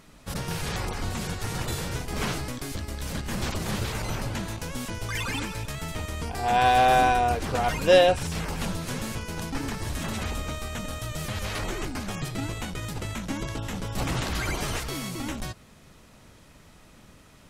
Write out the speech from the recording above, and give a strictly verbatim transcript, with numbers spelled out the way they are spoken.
Uh, grab this.